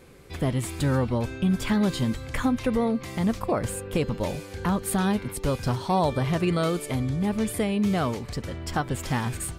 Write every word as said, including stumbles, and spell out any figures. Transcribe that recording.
that is durable, intelligent, comfortable, and of course, capable. Outside, it's built to haul the heavy loads and never say no to the toughest tasks.